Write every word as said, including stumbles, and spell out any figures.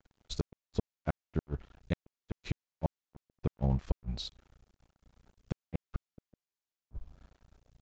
after and secure their own funds.